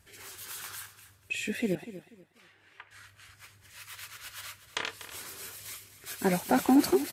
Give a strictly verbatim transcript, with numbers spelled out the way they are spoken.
Je fais les ronds. Alors par contre,